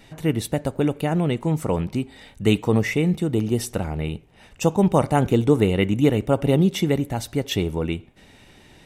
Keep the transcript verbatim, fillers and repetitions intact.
rispetto a quello che hanno nei confronti dei conoscenti o degli estranei. Ciò comporta anche il dovere di dire ai propri amici verità spiacevoli.